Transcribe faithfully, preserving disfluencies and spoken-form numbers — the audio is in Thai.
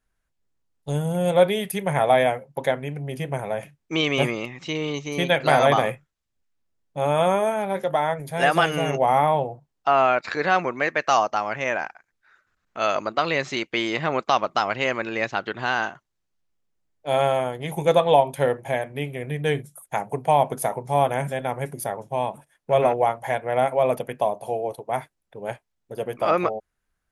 เออแล้วนี่ที่มหาลัยอ่ะโปรแกรมนี้มันมีที่มหาลัยมีมีนะมีที่ที่ที่ไหนมหาลัยไหนลาดกระบังอ๋อลาดกระบังใช่แล้วมันใช่ใช่ว้าวเอ่อคือถ้าหมดไม่ไปต่อต่างประเทศอ่ะเออมันต้องเรียนสี่ปีถ้าหมดต่อต่างประเทศมันเรียนสามจุดห้าเอ่องี้คุณก็ต้อง long term planning อย่างนิดนึงถามคุณพ่อปรึกษาคุณพ่อนะแนะนำให้ปรึกษาคุณพ่อว่าอือฮึเราวางแผนไว้แล้วว่าเราจะไปต่อโทถูกปะถูกไหมเราจะไปต่อโทเออ